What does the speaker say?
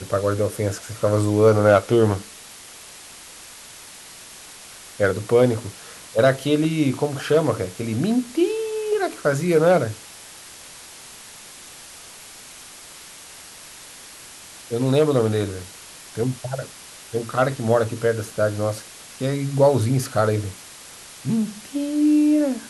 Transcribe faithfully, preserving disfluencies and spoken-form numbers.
Pagode da ofensa que você ficava zoando, né? A turma. Era do Pânico. Era aquele. Como que chama, cara? Aquele mentira que fazia, não era? Eu não lembro o nome dele, velho. Tem um cara, tem um cara que mora aqui perto da cidade nossa, que é igualzinho esse cara aí, velho. Mentira!